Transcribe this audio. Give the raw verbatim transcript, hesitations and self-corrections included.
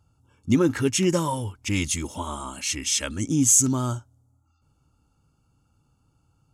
你们可知道这句话是什么意思吗？